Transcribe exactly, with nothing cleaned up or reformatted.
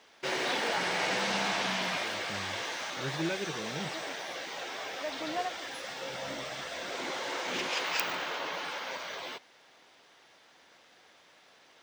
रसगुल्ला भी रखो ना, रसगुल्ला